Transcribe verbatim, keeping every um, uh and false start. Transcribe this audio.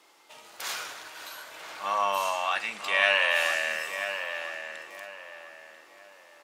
Oh, I didn't get it.